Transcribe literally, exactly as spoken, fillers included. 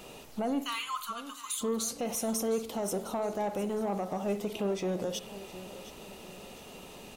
ولی در این اتاق به خصوص احساس یک تازه کار در بین رابطه‌های تکنولوژی رو داشت.